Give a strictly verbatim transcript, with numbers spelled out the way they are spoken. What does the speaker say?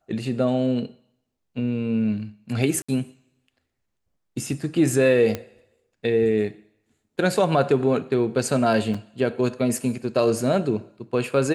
eles te dão um, um reskin. E se tu quiser é, transformar teu, teu personagem de acordo com a skin que tu tá usando, tu pode fazer